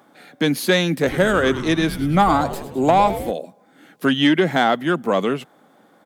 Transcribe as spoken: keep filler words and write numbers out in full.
been saying to Herod, it is not lawful for you to have your brother's